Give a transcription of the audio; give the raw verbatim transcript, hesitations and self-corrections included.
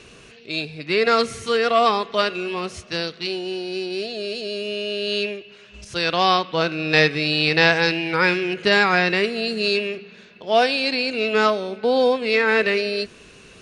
اهدنا الصراط المستقيم صراط الذين أنعمت عليهم غير المغضوب عليهم